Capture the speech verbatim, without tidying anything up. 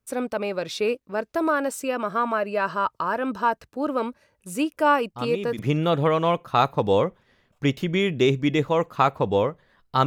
द्विसहस्रं तमे वर्षे वर्तमानस्य महामार्याः आरम्भात् पूर्वं जीका इत्येतत् বিভিন্ন ধৰণৰ খা-খবৰ, পৃথিৱীৰ দেশ-বিদেশৰ খা-খবৰ